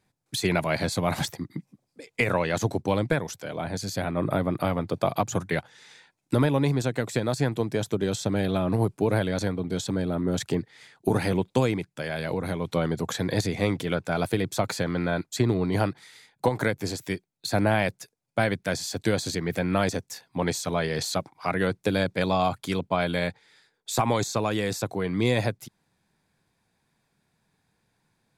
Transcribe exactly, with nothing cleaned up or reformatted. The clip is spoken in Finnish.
siinä vaiheessa varmasti eroja sukupuolen perusteella. Eihän se, sehän on aivan, aivan tota absurdia. No meillä on ihmisoikeuksien asiantuntijastudiossa, meillä on huippu-urheilija-asiantuntijossa, meillä on myöskin urheilutoimittaja ja urheilutoimituksen esihenkilö täällä. Filip Sakseen, mennään sinuun ihan konkreettisesti. Sä näet päivittäisessä työssäsi, miten naiset monissa lajeissa harjoittelee, pelaa, kilpailee samoissa lajeissa kuin miehet.